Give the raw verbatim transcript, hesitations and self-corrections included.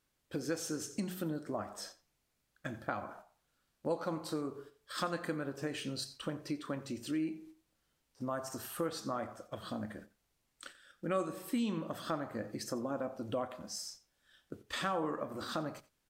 possesses infinite light and power. Welcome to Hanukkah Meditations twenty twenty-three. Tonight's the first night of Hanukkah. We know the theme of Hanukkah is to light up the darkness. The power of the Hanukkah